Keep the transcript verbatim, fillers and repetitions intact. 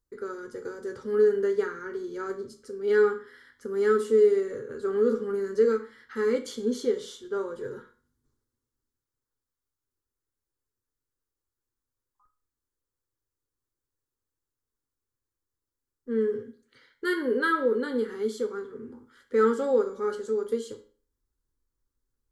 这个这个这同龄人的压力，要怎么样怎么样去融入同龄人，这个还挺写实的，我觉得。嗯，那你那我那你还喜欢什么？比方说我的话，其实我最喜欢。